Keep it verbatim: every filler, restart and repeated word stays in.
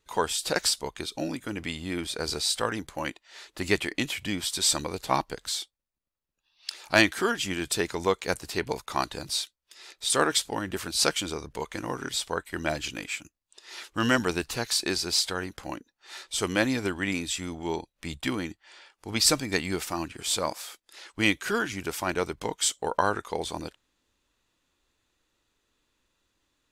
course textbook is only going to be used as a starting point to get you introduced to some of the topics. I encourage you to take a look at the table of contents. Start exploring different sections of the book in order to spark your imagination. Remember, the text is a starting point, so many of the readings you will be doing will be something that you have found yourself. We encourage you to find other books or articles on the